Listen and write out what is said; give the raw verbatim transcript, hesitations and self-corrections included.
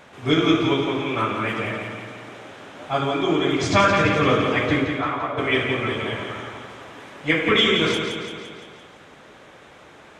விருது துவக்கணும்னு நான் நினைக்கிறேன். அது வந்து ஒரு எக்ஸ்ட்ரா கரிக்குலர் ஆக்டிவிட்டிக்காக மட்டுமே இருக்கும்னு நினைக்கிறேன். எப்படி இந்த